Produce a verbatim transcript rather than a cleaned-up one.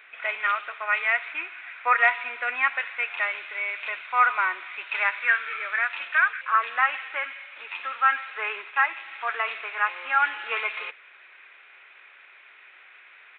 Naoto Kobayashi, por la sintonía perfecta entre performance y creación videográfica, a Lifestyle Disturbance de Insight, por la integración y el equilibrio.